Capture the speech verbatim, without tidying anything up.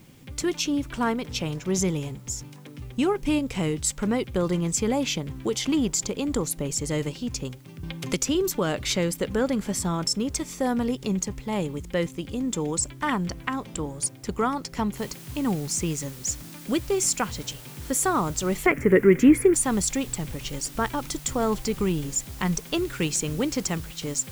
to achieve climate change resilience. European codes promote building insulation, which leads to indoor spaces overheating. The team's work shows that building facades need to thermally interplay with both the indoors and outdoors to grant comfort in all seasons. With this strategy, facades are effective at reducing summer street temperatures by up to twelve degrees and increasing winter temperatures